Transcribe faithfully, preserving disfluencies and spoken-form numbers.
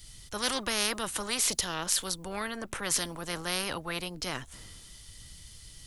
The little babe of Felicitas was born in the prison where they lay awaiting death.